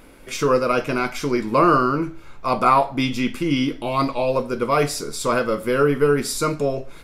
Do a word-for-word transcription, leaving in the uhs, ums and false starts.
make sure that I can actually learn about B G P on all of the devices. So I have a very, very simple